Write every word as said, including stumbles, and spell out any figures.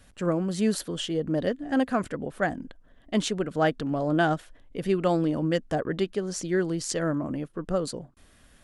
Jerome was useful, she admitted, and a comfortable friend, and she would have liked him well enough if he would only omit that ridiculous yearly ceremony of proposal.